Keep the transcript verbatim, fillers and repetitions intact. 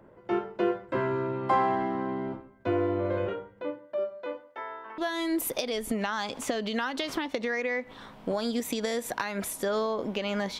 Buns, it is not, so do not judge my refrigerator when you see this. I'm still getting this